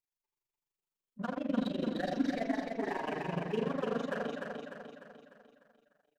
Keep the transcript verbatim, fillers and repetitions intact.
Va dirigir la societat coral argentina de los